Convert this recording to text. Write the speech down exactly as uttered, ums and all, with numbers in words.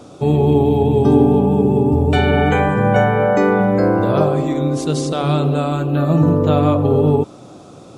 Oh, dahil sa sala ng tao.